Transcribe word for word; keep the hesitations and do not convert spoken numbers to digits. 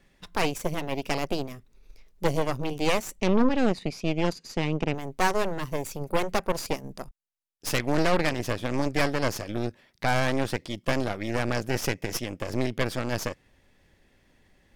los países de América Latina. Desde dos mil diez, el número de suicidios se ha incrementado en más del cincuenta por ciento. Según la Organización Mundial de la Salud, cada año se quitan la vida a más de setecientas mil personas.